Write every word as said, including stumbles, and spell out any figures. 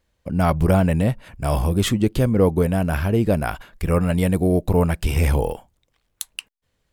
na mbura nene, na oho gĩcunjĩ kĩa mĩrongo ĩnana harĩ igana kĩronania nĩ gũgũkorwo na kĩheho.